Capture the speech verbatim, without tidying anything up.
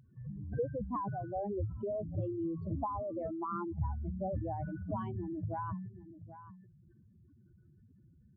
This is how they'll learn the skills they need to follow their moms out in the goat yard and climb on the rock. On the rock.